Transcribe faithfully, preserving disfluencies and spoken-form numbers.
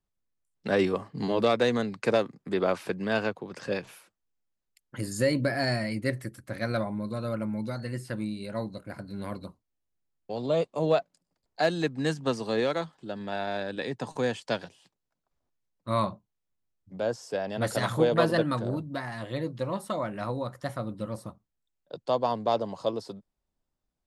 ايوه، الموضوع دايما كده بيبقى في دماغك وبتخاف. ازاي بقى قدرت تتغلب على الموضوع ده، ولا الموضوع ده لسه بيراودك لحد النهارده؟ والله هو قل بنسبة صغيرة لما لقيت اخويا اشتغل. اه. بس يعني انا بس كان اخوك اخويا بذل برضك. مجهود بقى غير الدراسة، ولا هو اكتفى بالدراسة؟ طبعا بعد ما خلص